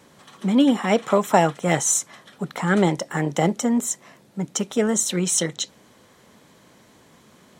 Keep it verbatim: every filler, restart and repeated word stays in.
Many high-profile guests would comment on Denton's meticulous research.